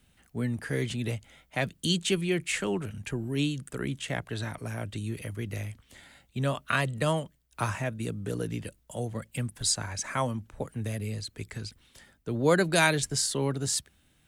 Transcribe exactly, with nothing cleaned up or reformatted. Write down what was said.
We're encouraging you to have each of your children to read three chapters out loud to you every day. You know, I don't I have the ability to overemphasize how important that is, because the Word of God is the sword of the Spirit.